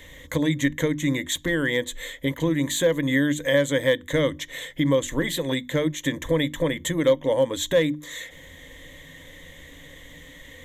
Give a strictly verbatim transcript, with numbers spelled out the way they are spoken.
collegiate coaching experience, including seven years as a head coach. He most recently coached in twenty twenty-two at Oklahoma State